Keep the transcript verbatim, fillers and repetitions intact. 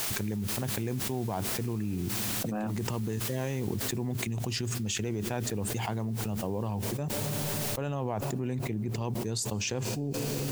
اكلمه، فانا كلمته وبعت له الجيت هاب بتاعي وقلت له ممكن يخش يشوف المشاريع بتاعتي لو في حاجه ممكن اطورها وكده. فانا لما بعت له لينك الجيت هاب يا اسطى وشافه